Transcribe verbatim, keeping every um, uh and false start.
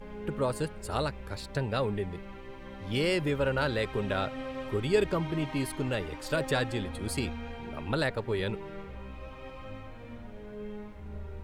Process చాలా కష్టంగా ఉండింది. ఏ వివరణ లేకుండా కొరియర్ కంపెనీ తీసుకున్న ఎక్స్ట్రా ఛార్జీలు చూసి నమ్మలేకపోయాను.